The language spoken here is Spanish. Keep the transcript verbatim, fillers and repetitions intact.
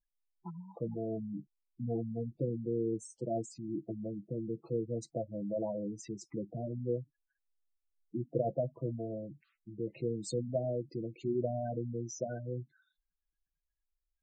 como, como un montón de extras y un montón de cosas pasando a la vez y explotando, y trata como de que un soldado tiene que ir a dar un mensaje